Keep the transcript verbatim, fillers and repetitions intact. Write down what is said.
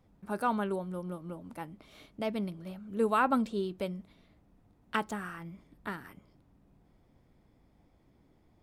พอก็เอามารวมรวมรวมรวมกันได้เป็นหนึ่งเล่มหรือว่าบางทีเป็นอาจารย์อ่าน